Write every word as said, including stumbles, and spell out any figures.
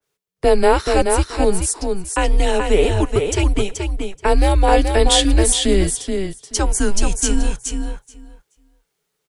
Danach hat sie Kunst. Anna vẽ một bức tranh đẹp. Anna malt ein schönes Bild. Trong giờ nghỉ trưa.